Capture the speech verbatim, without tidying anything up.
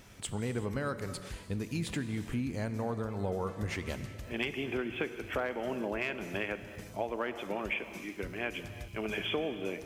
for Native Americans in the eastern U P and northern lower Michigan. In eighteen thirty-six, the tribe owned the land and they had all the rights of ownership that you could imagine. And when they sold, the